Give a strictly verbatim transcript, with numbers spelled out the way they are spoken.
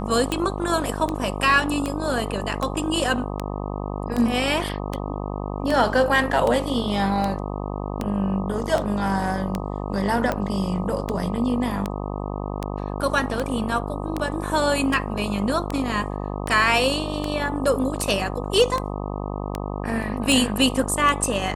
với cái mức lương lại không phải cao như những người kiểu đã có kinh nghiệm. Ừ. Thế như ở cơ quan cậu ấy thì đối tượng người lao động thì độ tuổi nó như nào? Cơ quan tớ thì nó cũng vẫn hơi nặng về nhà nước nên là cái đội ngũ trẻ cũng ít lắm. À, vì vì thực ra trẻ